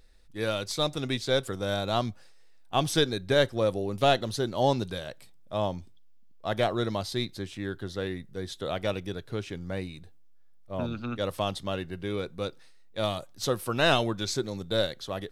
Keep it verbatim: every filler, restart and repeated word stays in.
Yeah, it's something to be said for that. I'm I'm sitting at deck level. In fact, I'm sitting on the deck. Um, I got rid of my seats this year because they they st- I got to get a cushion made. Um, mm-hmm. Got to find somebody to do it. But uh, so for now, we're just sitting on the deck. So I get